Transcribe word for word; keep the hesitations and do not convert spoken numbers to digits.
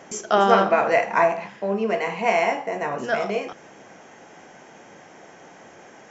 It's not about that. I only when I have, then I will spend it.